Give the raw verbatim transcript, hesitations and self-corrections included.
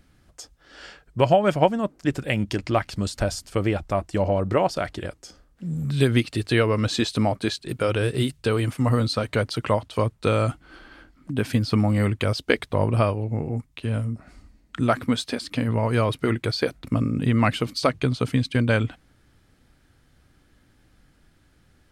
Vad har vi, har vi något litet enkelt laxmustest för att veta att jag har bra säkerhet? Det är viktigt att jobba med systematiskt i både I T och informationssäkerhet såklart, för att uh, det finns så många olika aspekter av det här och, och uh, lackmustest kan ju vara, göras på olika sätt, men i Microsoft-stacken så finns det ju en del